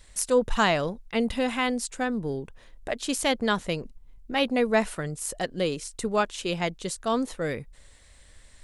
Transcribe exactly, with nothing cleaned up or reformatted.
still pale, and her hands trembled, but she said nothing, made no reference, at least, to what she had just gone through.